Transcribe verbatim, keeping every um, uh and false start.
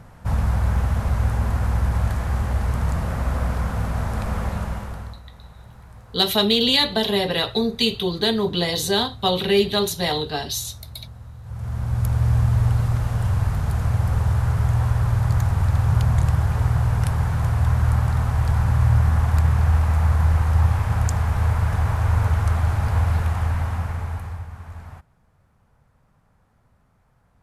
La família va rebre un títol de noblesa pel rei dels belgues.